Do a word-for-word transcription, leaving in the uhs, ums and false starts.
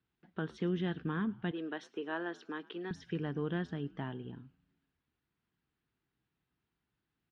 pel seu germà per investigar les màquines filadores a Itàlia.